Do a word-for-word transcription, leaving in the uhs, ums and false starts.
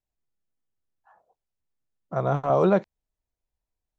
انا هقول لك